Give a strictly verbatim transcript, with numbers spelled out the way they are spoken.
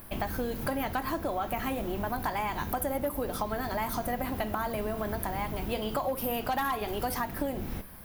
แต่คือก็เนี่ยก็ถ้าเกิดว่าแกให้อย่างนี้มาตั้งแต่แรกอ่ะก็จะได้ไปคุยกับเขามาตั้งแต่แรกเขาจะได้ไปทำกันบ้านเลเวลมันตั้งแต่แรกไงอย่างนี้ก็โอเคก็ได้อย่างนี้ก็ชัดขึ้น